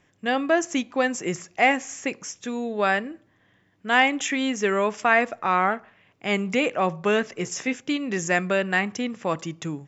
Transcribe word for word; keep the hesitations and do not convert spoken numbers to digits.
Number sequence is S six two one nine three zero five R and date of birth is fifteen December nineteen forty two.